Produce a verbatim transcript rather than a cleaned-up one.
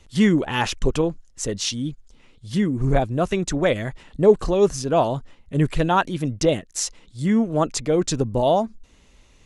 "You, Ashputtel," said she, "you who have nothing to wear, no clothes at all, and who cannot even dance, you want to go to the ball?"